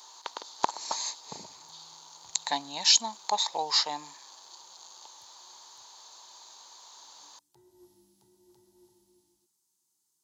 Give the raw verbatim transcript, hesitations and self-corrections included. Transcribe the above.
Конечно, послушаем.